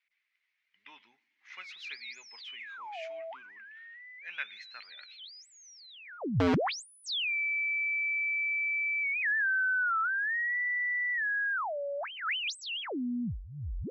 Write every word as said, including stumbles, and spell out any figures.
Dudu fue sucedido por su hijo Shul-Durul en la lista real.